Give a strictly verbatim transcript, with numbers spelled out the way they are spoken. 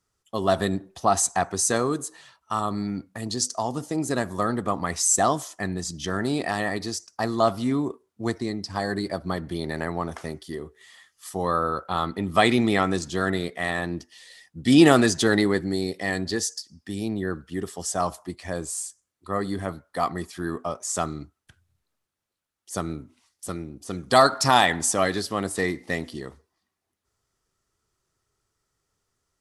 eleven plus episodes. Um, and just all the things that I've learned about myself and this journey. I, I just, I love you with the entirety of my being. And I want to thank you for um, inviting me on this journey and being on this journey with me and just being your beautiful self, because girl, you have got me through uh, some, some, some, some dark times. So I just want to say thank you.